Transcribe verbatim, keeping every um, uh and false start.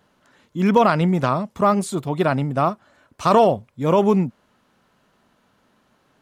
일본 아닙니다. 프랑스, 독일 아닙니다. 바로 여러분